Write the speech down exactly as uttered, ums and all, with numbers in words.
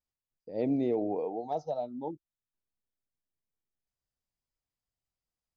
فاهمني؟ و- ومثلا ممكن.